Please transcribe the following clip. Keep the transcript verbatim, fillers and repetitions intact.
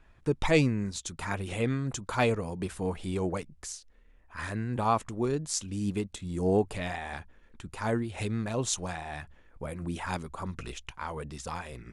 the pains to carry him to Cairo before he awakes, and afterwards leave it to your care to carry him elsewhere when we have accomplished our design.